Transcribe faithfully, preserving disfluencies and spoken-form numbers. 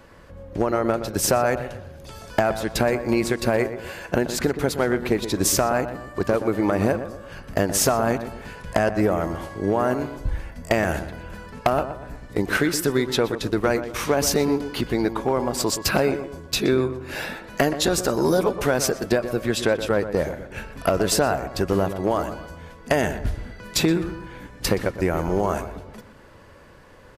One arm out to the side, abs are tight, knees are tight, and I'm just going to press my rib cage to the side without moving my hip, and side, add the arm. One, and up, increase the reach over to the right, pressing, keeping the core muscles tight, two, and just a little press at the depth of your stretch right there. Other side, to the left, one, and two, take up the arm, one,